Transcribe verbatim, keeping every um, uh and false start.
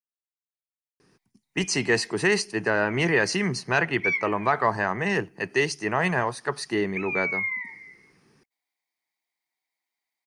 Pitsikeskus eestvedaja Mirje Sims märgib, et tal on väga hea meel, et Eesti naine oskab skeemi lugeda.